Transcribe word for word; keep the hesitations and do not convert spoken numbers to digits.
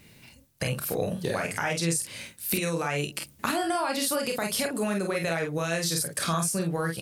thankful. Yeah. Like, I just feel like, I don't know, I just feel like if I kept going the way that I was, just constantly working